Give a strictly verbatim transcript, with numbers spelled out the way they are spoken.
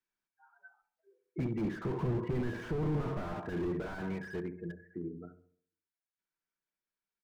Il disco contiene solo una parte dei brani inseriti nel film.